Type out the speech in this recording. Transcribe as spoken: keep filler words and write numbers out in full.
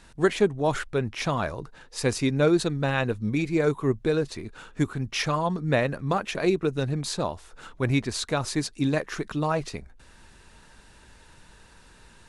Richard Washburn-Child says he knows a man of mediocre ability who can charm men much abler than himself when he discusses electric lighting.